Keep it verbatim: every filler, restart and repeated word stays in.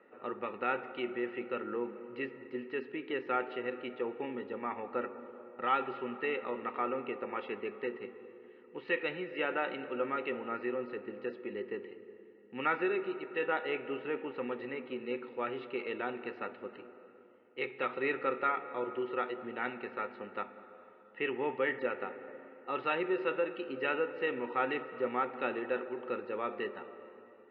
और बगदाद के बेफिक्र लोग जिस दिलचस्पी के साथ शहर की चौकों में जमा होकर राग सुनते और नकालों के तमाशे देखते थे, उससे कहीं ज़्यादा इन उलमा के मुनाजिरों से दिलचस्पी लेते थे। मुनाजिरे की इब्तिदा एक दूसरे को समझने की नेक ख्वाहिश के ऐलान के साथ होती। एक तकरीर करता और दूसरा इत्मीनान के साथ सुनता, फिर वो बैठ जाता और साहिब सदर की इजाज़त से मुखालिफ जमात का लीडर उठकर जवाब देता।